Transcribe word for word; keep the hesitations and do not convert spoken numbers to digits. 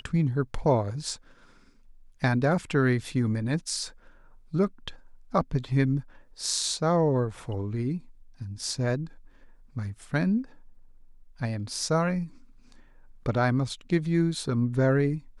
between her paws, and after a few minutes looked up at him sorrowfully and said, "My friend, I am sorry, but I must give you some very